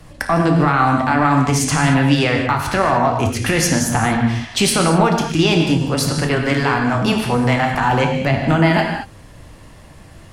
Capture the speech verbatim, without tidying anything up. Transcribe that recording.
on the ground around this time of year. After all, it's Christmas time. Ci sono molti clienti in questo periodo dell'anno, in fondo è Natale. Beh, non è Natale.